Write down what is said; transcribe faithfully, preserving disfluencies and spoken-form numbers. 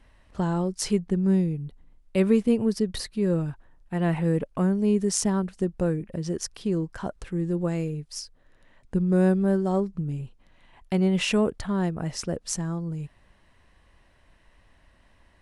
Clouds hid the moon, everything was obscure, and I heard only the sound of the boat as its keel cut through the waves. The murmur lulled me, and in a short time I slept soundly.